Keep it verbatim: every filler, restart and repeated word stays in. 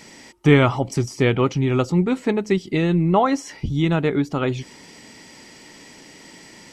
Der Hauptsitz der deutschen Niederlassung befindet sich in Neuss, Jena der österreichischen